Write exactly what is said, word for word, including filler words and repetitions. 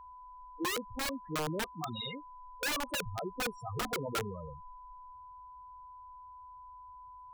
এইখন ট্ৰেইনত মানে তেওঁলোকে ভালকৈ চাহো বনাব নোৱাৰে।